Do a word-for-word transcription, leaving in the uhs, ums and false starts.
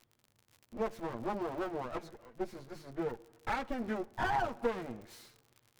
Next one, one more, one more. I just, this is this is good. I can do all things